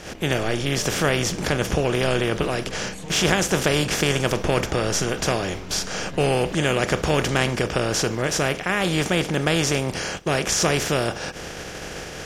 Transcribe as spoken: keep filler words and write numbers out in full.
you know, I used the phrase kind of poorly earlier, but like, she has the vague feeling of a pod person at times, or, you know, like a pod manga person, where it's like, ah, you've made an amazing, like, cipher